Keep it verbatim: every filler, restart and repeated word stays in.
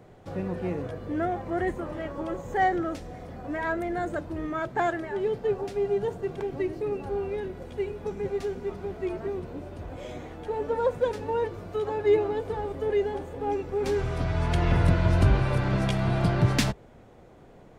¿Usted no quiere? No, por eso me con celos, me amenaza con matarme. Yo tengo medidas de protección con él, cinco medidas de protección. Cuando va a estar muerto todavía las autoridades van por él.